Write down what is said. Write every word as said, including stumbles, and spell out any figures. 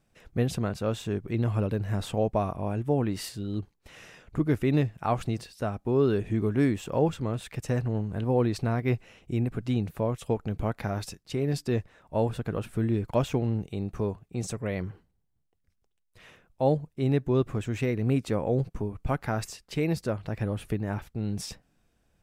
men som altså også indeholder den her sårbare og alvorlige side. Du kan finde afsnit, der både hygger løs og som også kan tage nogle alvorlige snakke inde på din foretrukne podcast tjeneste, og så kan du også følge Gråzonen inde på Instagram. Og inde både på sociale medier og på podcast tjenester, der kan du også finde aftenens